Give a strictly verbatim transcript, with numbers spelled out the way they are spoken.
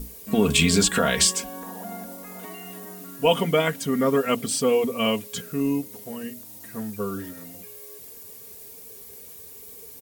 of Jesus Christ. Welcome back to another episode of Two Point Conversion.